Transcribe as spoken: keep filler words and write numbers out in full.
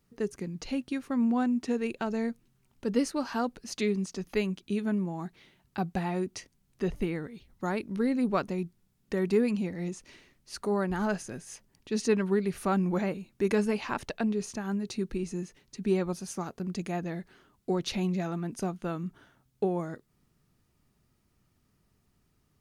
that's going to take you from one to the other. But this will help students to think even more about the theory, right? Really what they, they're doing here is score analysis, just in a really fun way, because they have to understand the two pieces to be able to slot them together or change elements of them or